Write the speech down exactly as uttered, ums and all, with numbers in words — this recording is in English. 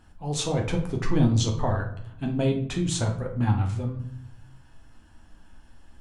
Also, I took the twins apart and made two separate men of them.